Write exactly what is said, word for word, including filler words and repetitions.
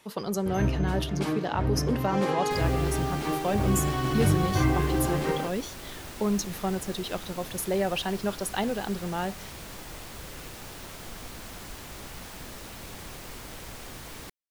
von unserem neuen Kanal schon so viele Abos und warme Worte dagelassen habt. Wir freuen uns irrsinnig auf die Zeit mit euch. Und wir freuen uns natürlich auch darauf, dass Leia wahrscheinlich noch das ein oder andere Mal